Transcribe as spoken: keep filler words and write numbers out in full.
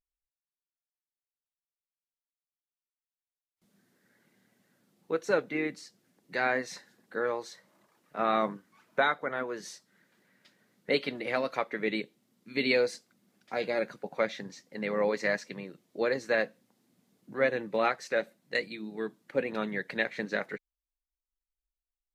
What's up, dudes, guys, girls? Um, back when I was making helicopter video videos, I got a couple questions, and they were always asking me, what is that red and black stuff that you were putting on your connections after